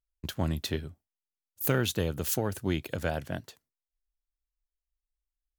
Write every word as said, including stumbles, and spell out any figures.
twenty-two, Thursday of the fourth week of Advent.